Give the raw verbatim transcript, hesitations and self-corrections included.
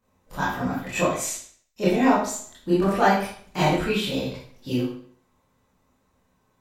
platform of your choice. If it helps, we both like and appreciate you.